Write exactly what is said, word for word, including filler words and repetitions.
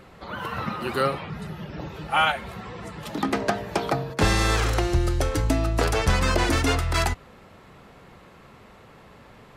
You go? All right.